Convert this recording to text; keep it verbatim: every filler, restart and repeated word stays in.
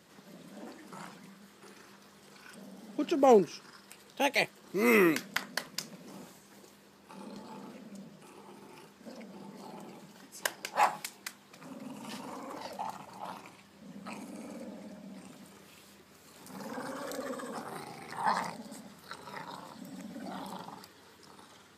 Goed zo, Bones. Trekken. Hmm.